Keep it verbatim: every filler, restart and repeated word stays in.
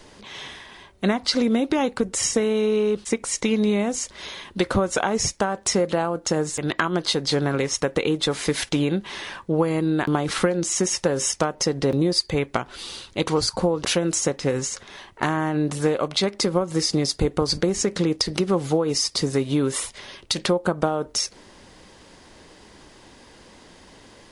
And actually, maybe I could say sixteen years, because I started out as an amateur journalist at the age of fifteen when my friend's sisters started a newspaper. It was called Trendsetters. And the objective of this newspaper was basically to give a voice to the youth, to talk about